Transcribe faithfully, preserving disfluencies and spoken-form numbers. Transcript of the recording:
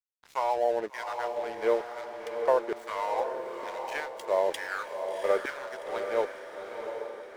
saw on again. I have Lee Nelson carcass saw and a chin saw here, but I didn't get the Lee Nelson.